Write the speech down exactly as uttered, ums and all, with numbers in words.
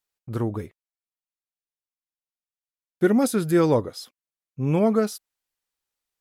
Draugai. Pirmasis dialogas. Nuogas